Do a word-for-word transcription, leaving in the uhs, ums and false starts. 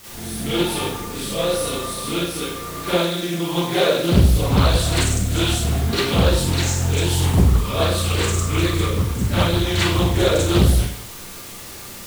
Smitten, ich weiß, dass es witzig, keine Liebe von Geld ist, vom Eichen, Fischen, Reichen, Fischen, Reiche, Blicke, keine Liebe von Geld ist.